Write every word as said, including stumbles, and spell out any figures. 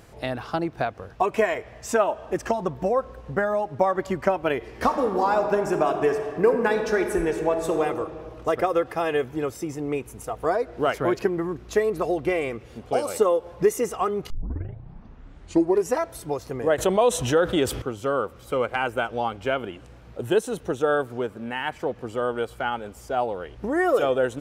and honey pepper. Okay, so it's called the Bork Barrel Barbecue Company. Couple wild things about this. No nitrates in this whatsoever, like right. other kind of, you know, seasoned meats and stuff, right? Right. Which right. can change the whole game. Completely. Also, this is un. So what is that supposed to mean? Right, so most jerky is preserved, so it has that longevity. This is preserved with natural preservatives found in celery. Really? So there's